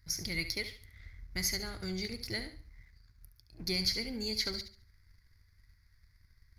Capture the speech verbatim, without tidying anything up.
yapması gerekir. Mesela öncelikle gençlerin niye çalış